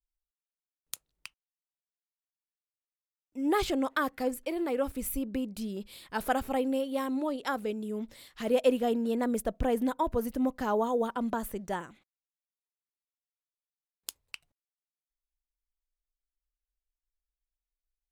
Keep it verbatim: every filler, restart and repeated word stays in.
National Archives iri Nairobi C B D barabara-inĩ ya Moi Avenue haria irigainie na Mister Price na opposite mukawa wa Ambassador.